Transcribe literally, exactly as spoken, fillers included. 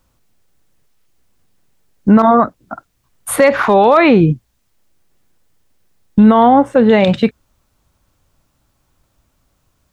Não, você foi? Nossa, gente.